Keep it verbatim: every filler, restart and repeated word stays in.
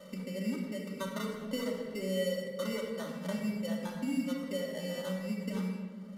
вопрос скорости роста развития отношений, вообще развития